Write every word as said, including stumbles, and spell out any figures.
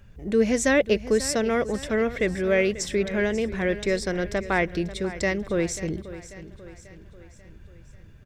দুহেজাৰ একৈছ চনৰ ওঠৰ ফেব্ৰুৱাৰীত শ্ৰীধৰণে ভাৰতীয় জনতা পাৰ্টীত যোগদান কৰিছিল।